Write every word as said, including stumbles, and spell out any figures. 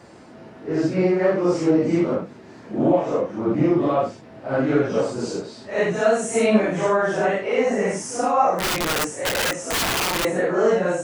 is being endlessly deepened. Water with new blood and new injustices. It does seem, George, that it is it's so outrageous. It's so outrageous. It really does